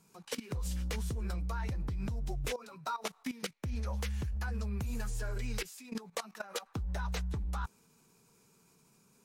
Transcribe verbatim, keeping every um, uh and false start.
Magkilos, puso ng bayan, binubugo ng bawat Pilipino. Tanongin ang sarili, sino bang karapat dapat yung pa